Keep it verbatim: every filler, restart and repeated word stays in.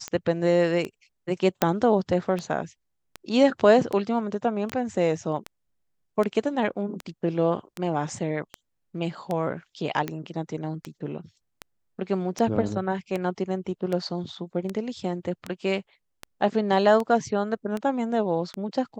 depende de, de qué tanto vos te esforzás. Y después, últimamente también pensé eso, ¿por qué tener un título me va a hacer mejor que alguien que no tiene un título? Porque muchas Claro, personas que no tienen título son súper inteligentes, porque al final la educación depende también de vos. Muchas